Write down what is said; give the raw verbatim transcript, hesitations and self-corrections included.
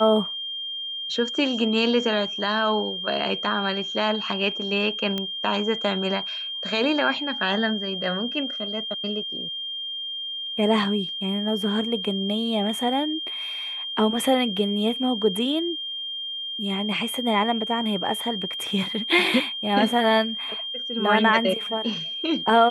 اه. شفتي الجنيه اللي طلعت لها وبقت عملت لها الحاجات اللي هي كانت عايزة تعملها؟ تخيلي لو احنا في عالم زي ده ممكن تخليها تعمل لك ايه؟ يا لهوي، يعني لو ظهر لي جنية مثلا، او مثلا الجنيات موجودين، يعني احس ان العالم بتاعنا هيبقى اسهل بكتير. يعني مثلا تغسل لو المواعين انا عندي بدالي. فرح. اه